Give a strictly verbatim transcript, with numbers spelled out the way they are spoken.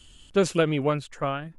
Just let me once try.